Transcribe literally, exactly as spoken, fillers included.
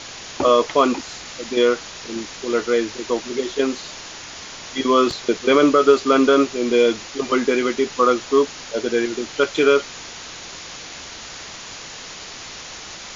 uh, funds there in collateralized obligations. He was with Lehman Brothers London in the Global Derivative Products Group as a derivative structurer.